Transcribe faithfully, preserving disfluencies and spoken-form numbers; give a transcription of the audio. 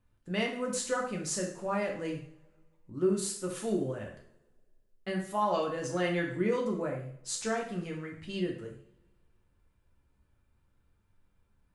The man who had struck him said quietly, "Loose the fool, Ed," and followed as Lanyard reeled away, striking him repeatedly.